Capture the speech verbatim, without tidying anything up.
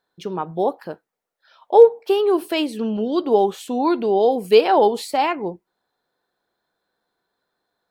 de uma boca? Ou quem o fez mudo, ou surdo, ou ver, ou cego?